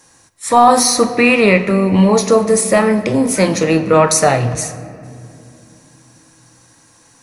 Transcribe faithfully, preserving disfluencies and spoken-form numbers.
far superior to most of the seventeenth century broadsides.